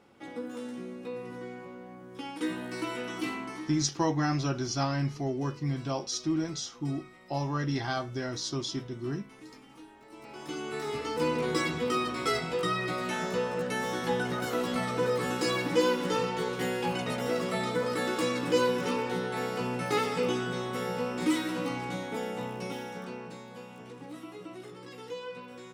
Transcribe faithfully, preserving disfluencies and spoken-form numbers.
These programs are designed for working adult students who already have their associate degree.